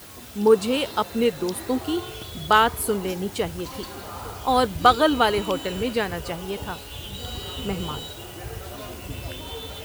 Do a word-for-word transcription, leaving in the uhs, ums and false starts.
मुझे अपने दोस्तों की बात सुन लेनी चाहिए थी और बगल वाले होटल में जाना चाहिए था। मेहमान।